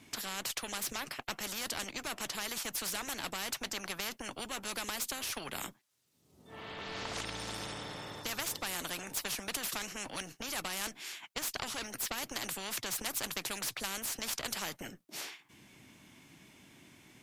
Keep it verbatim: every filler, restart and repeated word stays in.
Rat Thomas Mack appelliert an überparteiliche Zusammenarbeit mit dem gewählten Oberbürgermeister Schoder. Der Westbayernring zwischen Mittelfranken und Niederbayern ist auch im zweiten Entwurf des Netzentwicklungsplans nicht enthalten.